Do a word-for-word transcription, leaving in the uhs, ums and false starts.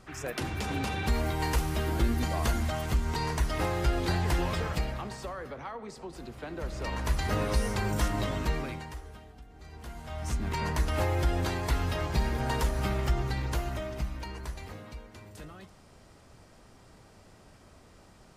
Said, I'm sorry, but how are we supposed to defend ourselves? Wait.